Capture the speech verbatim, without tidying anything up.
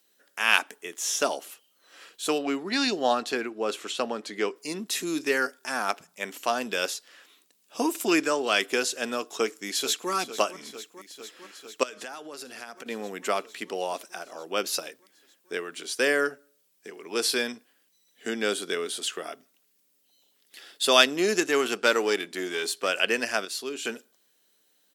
app itself. So what we really wanted was for someone to go into their app and find us. Hopefully they'll like us and they'll click the subscribe button. But that wasn't happening when we dropped people off at our website. They were just there. They would listen. Who knows if they would subscribe? So I knew that there was a better way to do this, but I didn't have a solution